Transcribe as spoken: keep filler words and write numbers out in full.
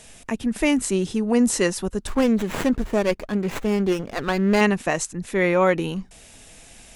I can fancy he winces with a twinge of sympathetic understanding at my manifest inferiority.